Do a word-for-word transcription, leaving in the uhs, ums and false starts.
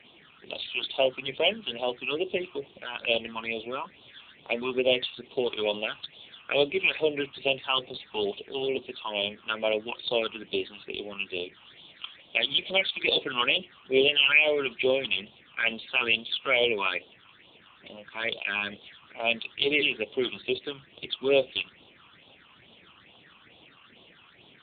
That's just helping your friends and helping other people, uh, earning money as well. And we'll be there to support you on that. And we'll give you one hundred percent help and support all of the time, no matter what side of the business that you want to do. Now, you can actually get up and running within an hour of joining and selling straight away. Okay, um, and it is a proven system. It's working.